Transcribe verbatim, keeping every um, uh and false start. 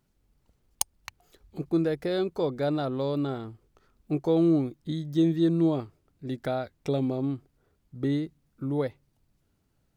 Ukundeke enko gana lona nkoŋu ijeŋ vie nuwa lika klamam bé luwɛ.